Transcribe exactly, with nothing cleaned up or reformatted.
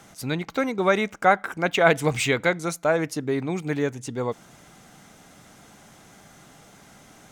Но никто не говорит, как начать вообще, как заставить тебя, и нужно ли это тебе вообще.